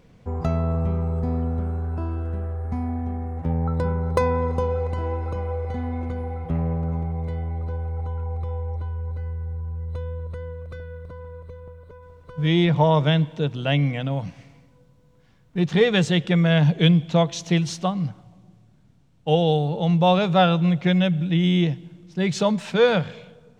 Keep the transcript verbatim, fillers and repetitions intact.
Vi har ventet lenge nå. Vi trives ikke med unntakstilstand. Og om bare verden kunne bli slik som før,